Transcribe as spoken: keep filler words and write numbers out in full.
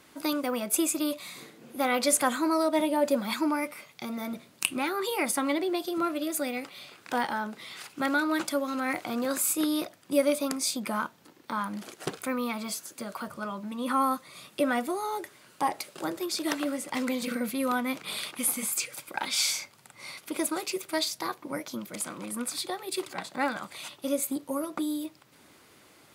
thing. Then we had C C D. Then I just got home a little bit ago, did my homework, and then now I'm here. So I'm going to be making more videos later. But um, my mom went to Walmart, and you'll see the other things she got um, for me. I just did a quick little mini haul in my vlog. But one thing she got me was, I'm going to do a review on it, is this toothbrush. Because my toothbrush stopped working for some reason, so she got me a toothbrush. I don't know. It is the Oral-B